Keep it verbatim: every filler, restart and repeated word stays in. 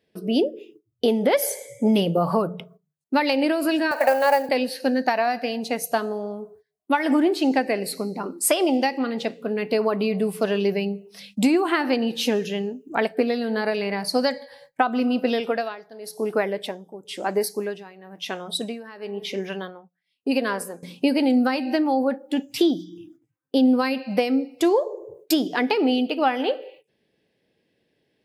been in this neighborhood. వాళ్ళు ఎన్ని రోజులుగా అక్కడ ఉన్నారని తెలుసుకున్న తర్వాత ఏం చేస్తాము, వాళ్ళ గురించి ఇంకా తెలుసుకుంటాం. సేమ్ ఇందాక మనం చెప్పుకున్నట్టే, what do you do for a living, do you have any children, వాళ్ళకి పిల్లలు ఉన్నారా లేరా, సో దట్ ప్రాబ్లీ మీ పిల్లలు కూడా వాళ్ళతో స్కూల్కి వెళ్ళొచ్చు అనుకోవచ్చు, అదే స్కూల్లో జాయిన్ అవ్వచ్చు అనో. So do you have any children అనో, you can ask them. You can invite them over to tea. Invite them to tea అంటే మీ ఇంటికి వాళ్ళని